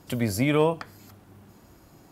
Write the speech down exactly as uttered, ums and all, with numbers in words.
to be zero